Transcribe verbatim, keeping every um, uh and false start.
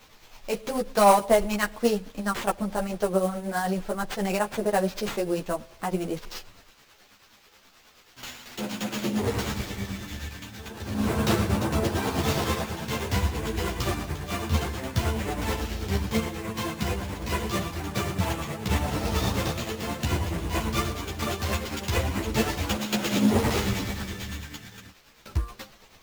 È tutto, termina qui il nostro appuntamento con l'informazione, grazie per averci seguito, arrivederci.